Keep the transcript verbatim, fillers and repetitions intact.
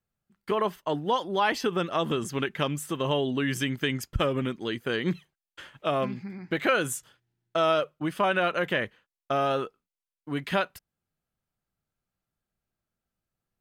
got off a lot lighter than others when it comes to the whole losing things permanently thing. Um, mm-hmm. Because uh, we find out, okay, uh, we cut